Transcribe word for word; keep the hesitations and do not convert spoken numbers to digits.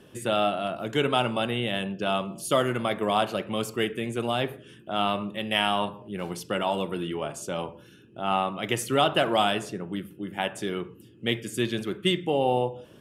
It's uh, a good amount of money, and um, started in my garage like most great things in life, um, and now you know we're spread all over the U S So um, I guess throughout that rise, you know we've we've had to make decisions with people,